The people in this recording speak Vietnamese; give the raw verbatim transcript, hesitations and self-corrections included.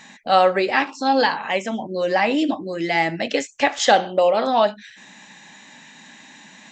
ờ, react nó lại, xong mọi người lấy, mọi người làm mấy cái caption đồ đó thôi.